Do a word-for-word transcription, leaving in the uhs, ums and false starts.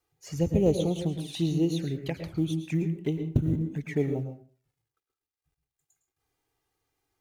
Ces appellations sont utilisées sur les cartes russes du et plus actuellement.